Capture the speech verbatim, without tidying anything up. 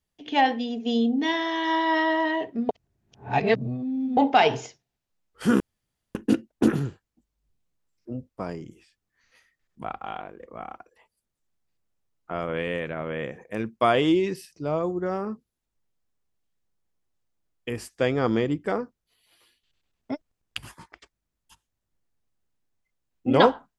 Hay que adivinar mm, un país. Un país. Vale, vale. A ver, a ver. El país, Laura, está en América. ¿No? No.